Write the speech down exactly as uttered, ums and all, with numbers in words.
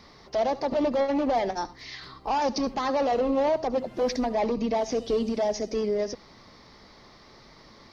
तर तपाईले गर्नु भएन। अ त्यो पागलहरु हो, तपाईको पोस्टमा गाली दिइराछ, केही दिइराछ, त्यही दिइराछ।